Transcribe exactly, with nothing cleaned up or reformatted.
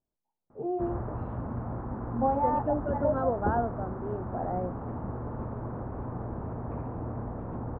Y voy a... Tienes que buscar un abogado también para eso.